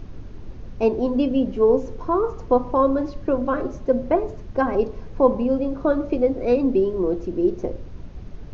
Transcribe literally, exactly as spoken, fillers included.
an individual's past performance provides the best guide for building confidence and being motivated